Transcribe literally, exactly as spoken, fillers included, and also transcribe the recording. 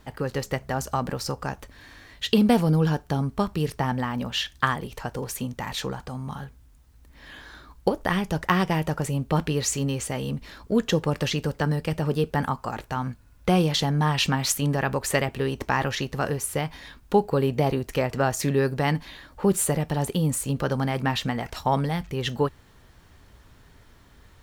elköltöztette az abroszokat, s én bevonulhattam papírtámlányos, állítható színtársulatommal. Ott álltak, ágáltak az én papírszínészeim, úgy csoportosítottam őket, ahogy éppen akartam, teljesen más-más színdarabok szereplőit párosítva össze, pokoli derűt keltve a szülőkben, hogy szerepel az én színpadomon egymás mellett Hamlet és Goly.